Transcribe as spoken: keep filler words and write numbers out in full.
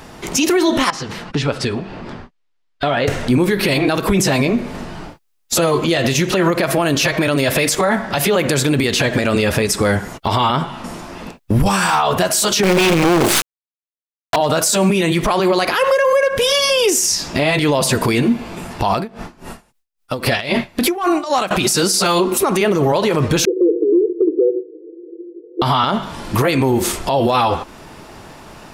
C three is a little passive. Bishop f two. Alright, you move your king, now the queen's hanging. So, yeah, did you play rook f one and checkmate on the f eight square? I feel like there's gonna be a checkmate on the f eight square. Uh-huh. Wow, that's such a mean move. Oh, that's so mean, and you probably were like, I'm gonna win a piece! And you lost your queen. Pog. Okay, but you won a lot of pieces, so it's not the end of the world. You have a bishop. Uh-huh. Great move. Oh, wow.